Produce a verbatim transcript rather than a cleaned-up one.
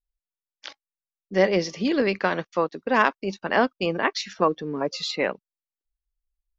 Dêr is it hiele wykein in fotograaf dy't foar elkenien in aksjefoto meitsje sil.